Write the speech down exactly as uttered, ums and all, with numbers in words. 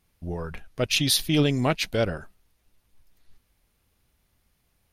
ward, but she's feeling much better.